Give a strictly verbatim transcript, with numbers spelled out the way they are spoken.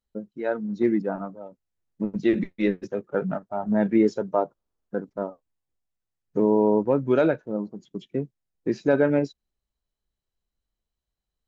कि यार मुझे भी जाना था, मुझे भी ये सब करना था, मैं भी ये सब बात करता। तो बहुत बुरा लगता था वो सब सोच के, तो इसलिए अगर मैं